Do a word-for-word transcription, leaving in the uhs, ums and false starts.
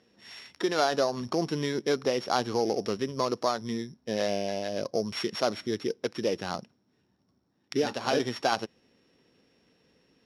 kunnen wij dan continu updates uitrollen op dat windmolenpark nu uh, om cybersecurity up-to-date te houden. Ja, met de huidige status.